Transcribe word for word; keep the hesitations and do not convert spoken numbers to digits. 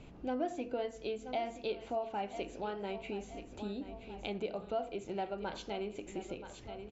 Number sequence is S eight four five six one nine three T and date of birth is eleven March nineteen sixty six.